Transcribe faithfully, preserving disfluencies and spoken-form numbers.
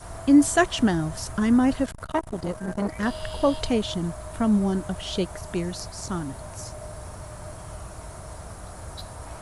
In such mouths I might have coupled it with an apt quotation from one of Shakespeare's sonnets.